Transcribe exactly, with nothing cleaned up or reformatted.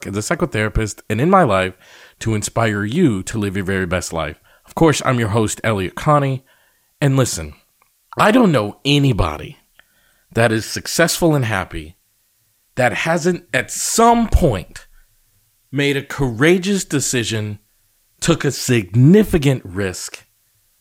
as a psychotherapist and in my life to inspire you to live your very best life. Of course, I'm your host, Elliot Connie. And listen, I don't know anybody that is successful and happy that hasn't at some point made a courageous decision, took a significant risk,